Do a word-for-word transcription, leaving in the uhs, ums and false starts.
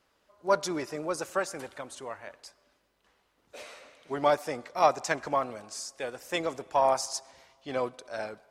what do we think? What's the first thing that comes to our head? We might think, ah, oh, the Ten Commandments. They're the thing of the past. You know, uh,